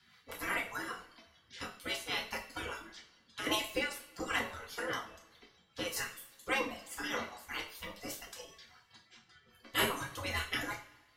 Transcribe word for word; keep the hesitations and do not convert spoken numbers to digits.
Very well. Appreciate the color. And it feels good and controlled. It's a extremely desirable for its simplicity. And what with another